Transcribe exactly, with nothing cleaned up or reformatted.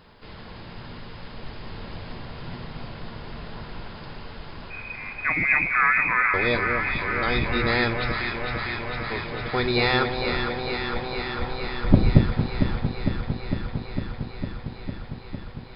nineteen amps, twenty amps.